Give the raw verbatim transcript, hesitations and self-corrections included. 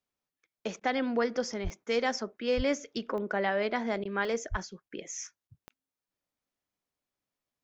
Están envueltos en esteras o pieles y con calaveras de animales a sus pies.